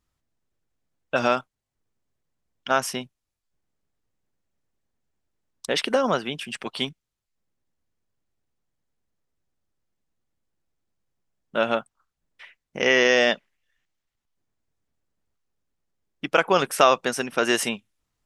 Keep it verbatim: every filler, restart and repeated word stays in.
Aham. Ah, sim. Acho que dá umas vinte, vinte e pouquinho. Aham. É... E pra quando que você tava pensando em fazer assim?